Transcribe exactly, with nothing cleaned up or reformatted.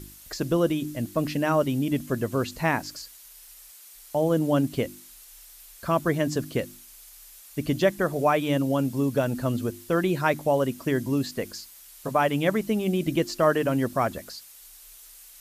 flexibility, and functionality needed for diverse tasks. All-in-one kit. Comprehensive kit. The Kajector Hawaii N one glue gun comes with thirty high-quality clear glue sticks, providing everything you need to get started on your projects.